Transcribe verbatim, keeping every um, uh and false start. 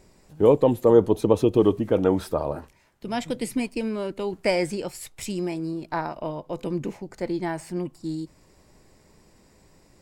Jo, tam, tam je potřeba se to dotýkat neustále. Tomáško, ty jsi mi tím tou tézí o vzpřímení a o, o tom duchu, který nás nutí